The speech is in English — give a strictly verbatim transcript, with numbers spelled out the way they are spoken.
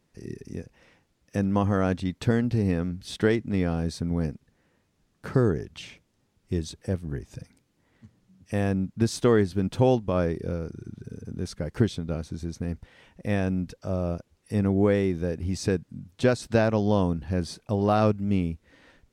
And Maharaji turned to him straight in the eyes and went, "Courage is everything." And this story has been told by uh, this guy, Krishnadas is his name, and uh, in a way that he said, just that alone has allowed me